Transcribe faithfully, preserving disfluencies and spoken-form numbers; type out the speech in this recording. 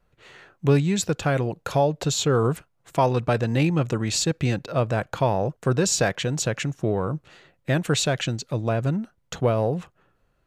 We'll use the title Called to Serve, followed by the name of the recipient of that call for this section, section four, and for sections eleven, twelve,